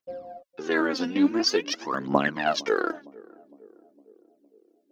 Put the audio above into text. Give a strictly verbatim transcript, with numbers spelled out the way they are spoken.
There is a new message from my master.